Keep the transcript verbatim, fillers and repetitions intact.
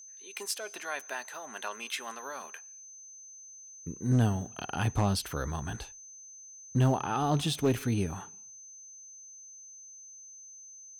You can start the drive back home and I'll meet you on the road. No, I paused for a moment. No, I'll just wait for you.